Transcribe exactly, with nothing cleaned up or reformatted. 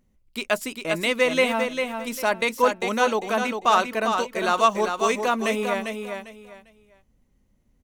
ਕੀ ਅਸੀਂ ਇੰਨੇ ਵਿਹਲੇ ਹਾਂ ਕਿ ਸਾਡੇ ਕੋਲ ਉਨ੍ਹਾਂ ਲੋਕਾਂ ਦੀ ਭਾਲ ਕਰਨ ਤੋਂ ਇਲਾਵਾ ਹੋਰ ਕੋਈ ਕੰਮ ਨਹੀਂ ਹੈ?